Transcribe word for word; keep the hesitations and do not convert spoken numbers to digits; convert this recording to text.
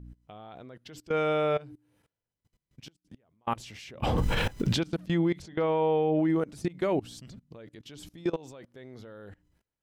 uh, and like just uh, just yeah, monster show. Just a few weeks ago, we went to see Ghost. Mm-hmm. Like it just feels like things are